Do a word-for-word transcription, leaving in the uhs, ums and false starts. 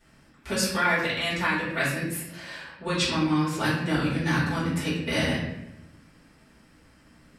prescribed antidepressants, which my mom's like, no, you're not going to take that.